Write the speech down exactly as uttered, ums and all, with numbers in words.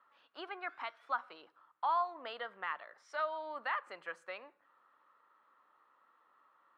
Even your pet Fluffy, all made of matter. So that's interesting.